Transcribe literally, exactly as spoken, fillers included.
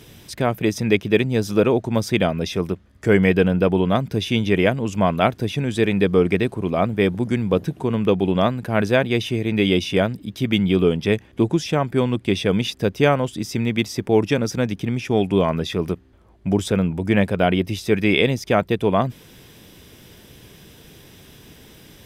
Kafilesindekilerin yazıları okumasıyla anlaşıldı. Köy meydanında bulunan taşı inceleyen uzmanlar taşın üzerinde bölgede kurulan ve bugün batık konumda bulunan Karzerya şehrinde yaşayan iki bin yıl önce dokuz şampiyonluk yaşamış Tatianos isimli bir sporcu anısına dikilmiş olduğu anlaşıldı. Bursa'nın bugüne kadar yetiştirdiği en eski atlet olan